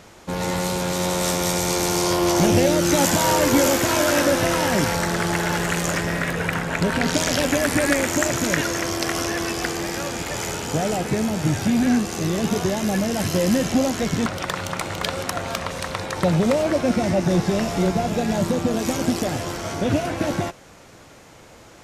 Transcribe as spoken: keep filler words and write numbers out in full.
כפיים, גבירותיי ורבותיי. בבקשה חדשת נאספת. וואלה, אתם מרגישים, כנראה שבים המלח באמת כולם קצחים. עכשיו זה לא עוד בבקשה חדשת, היא יודעת גם לעשות אלגנטיקה. וכך כפיים.